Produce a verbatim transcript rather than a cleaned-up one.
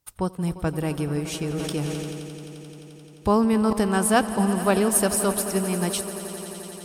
в потной подрагивающей руке. Полминуты назад он ввалился в собственный ночной